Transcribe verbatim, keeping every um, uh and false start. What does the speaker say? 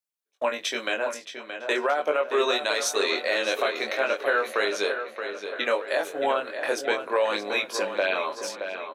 twenty-two minutes. twenty-two minutes. They wrap it up really nicely, and if I can kind of paraphrase it, you know, F one has been growing leaps and bounds.